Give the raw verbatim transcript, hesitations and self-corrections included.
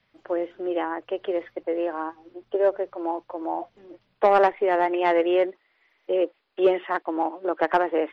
Pues mira, ¿qué quieres que te diga? Creo que como como toda la ciudadanía de bien eh, piensa como lo que acabas de